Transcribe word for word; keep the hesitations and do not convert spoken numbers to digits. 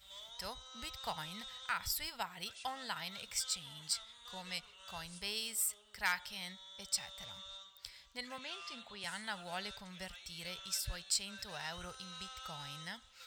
Bitcoin ha sui vari online exchange come Coinbase, Kraken, eccetera. Nel momento in cui Anna vuole convertire i suoi cento euro in Bitcoin,